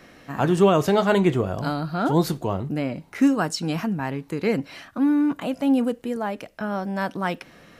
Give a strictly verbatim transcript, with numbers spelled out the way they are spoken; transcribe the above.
아주 좋아요. 생각하는 게 좋아요. Uh-huh. 좋은 습관. 네. 그 와중에 한 말들은 um, I think it would be like uh, not like